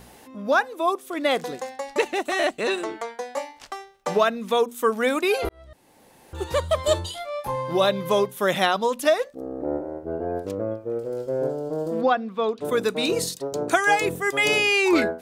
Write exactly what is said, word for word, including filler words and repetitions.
One vote for Nedley. One vote for Rudy. One vote for Hamilton. One vote for the Beast. Hooray for me!